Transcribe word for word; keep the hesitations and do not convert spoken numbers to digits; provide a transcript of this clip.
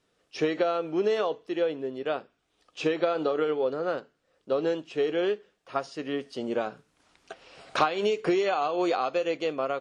죄가 문에 엎드려 있느니라. 죄가 너를 원하나 너는 죄를 다스릴지니라. 가인이 그의 아우 아벨에게 말하고